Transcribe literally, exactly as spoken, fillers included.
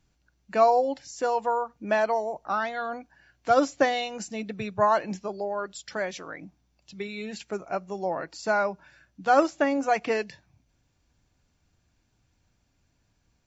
Gold, silver, metal, iron, those things need to be brought into the Lord's treasury to be used for of the Lord. So those things I could